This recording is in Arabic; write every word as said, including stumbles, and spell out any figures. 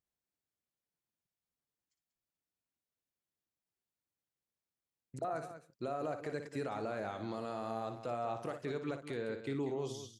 لا لا لا، كده كتير عليا يا عم. انا انت هتروح تجيب لك كيلو رز